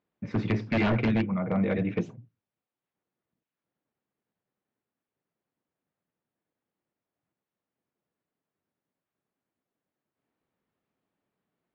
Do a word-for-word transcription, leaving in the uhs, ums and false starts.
Penso si respiri anche lì una grande area di festa.